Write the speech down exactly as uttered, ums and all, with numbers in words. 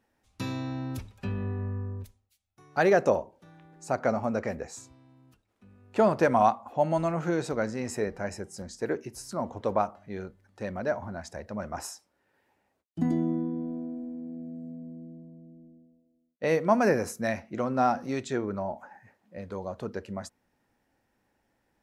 ありがとう。作家の本田健です。今日のテーマは本物の富裕層が人生で大切にしているいつつの言葉というテーマでお話したいと思います。えー、今までですね、いろんな YouTube の動画を撮ってきました。